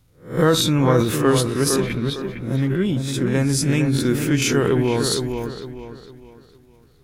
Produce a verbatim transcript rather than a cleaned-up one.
Carson was the first recipient and agreed to lend his name to the future awards.